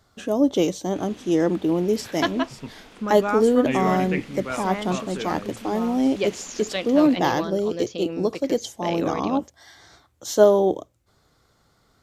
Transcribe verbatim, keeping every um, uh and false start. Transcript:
Montreal adjacent. I'm here. I'm doing these things. I glued on the patch onto my jacket finally. Yes, it's it's glued on badly. It, it looks like it's falling off. So